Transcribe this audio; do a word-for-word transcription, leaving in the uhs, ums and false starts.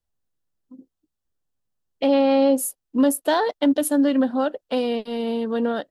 Es, me está empezando a ir mejor. Eh, bueno,